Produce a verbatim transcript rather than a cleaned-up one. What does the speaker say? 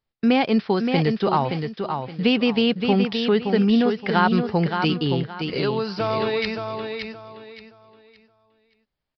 Mehr Infos Mehr findest, Infos du findest du auf w w w punkt schulze Bindestrich graben punkt de.